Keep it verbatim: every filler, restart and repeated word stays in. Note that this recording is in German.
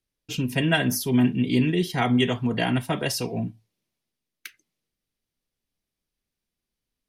Fender-Instrumenten ähnlich, haben jedoch moderne Verbesserungen.